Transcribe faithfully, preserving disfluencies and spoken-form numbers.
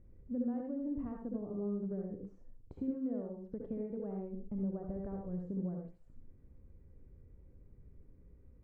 The mud was impassable along the roads. Two mills were carried away, and the weather got worse and worse.